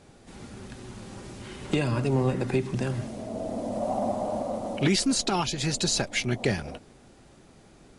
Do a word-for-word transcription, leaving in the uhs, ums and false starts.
Yeah, I didn't want to let the people down. Leeson started his deception again.